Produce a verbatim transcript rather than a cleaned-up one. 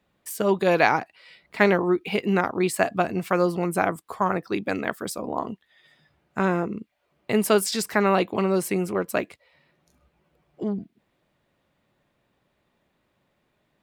so good at kind of re- hitting that reset button for those ones that have chronically been there for so long. Um, and so it's just kind of like one of those things where it's like,